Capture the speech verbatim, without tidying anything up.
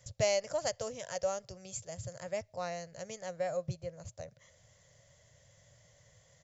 spare because I told him I don't want to miss lesson I very 乖 [one] I mean I'm very obedient last time